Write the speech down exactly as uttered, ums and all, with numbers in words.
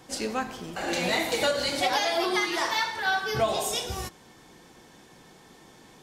aqui. Né? Todo dia chega a prova. Pronto.